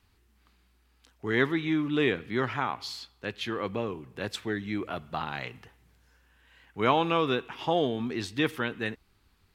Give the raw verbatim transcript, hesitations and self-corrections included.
Wherever you live, your house, that's your abode. That's where you abide. We all know that home is different than